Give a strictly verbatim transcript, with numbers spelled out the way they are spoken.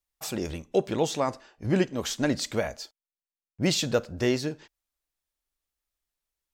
aflevering op je loslaat, wil ik nog snel iets kwijt. Wist je dat deze